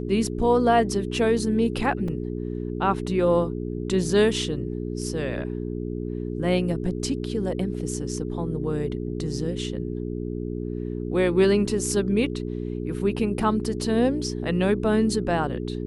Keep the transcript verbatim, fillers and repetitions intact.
These poor lads have chosen me captain, after your desertion, sir, laying a particular emphasis upon the word desertion. We're willing to submit if we can come to terms and no bones about it.